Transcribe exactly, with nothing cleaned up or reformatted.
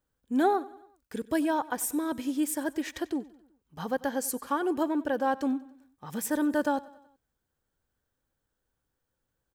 न! कृपया अस्माभिः सह तिष्ठतु, भवतः सुखानुभवं प्रदातुम् अवसरं ददातु।